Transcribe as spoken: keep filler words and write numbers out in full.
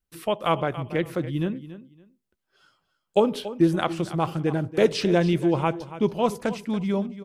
sofort arbeiten, Geld verdienen und diesen Abschluss machen, der dann Bachelor-Niveau hat. Du brauchst kein Studium,